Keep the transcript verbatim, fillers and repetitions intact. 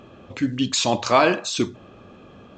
public central se